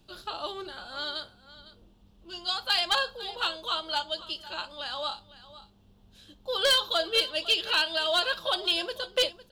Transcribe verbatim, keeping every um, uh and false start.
เขานะมึงก็ใจมากกูพังความรักมากี่ครั้งแล้วอ่ะกูเลือกคนผิดไปกี่ครั้งแล้วว่าถ้าคนนี้มันจะปิด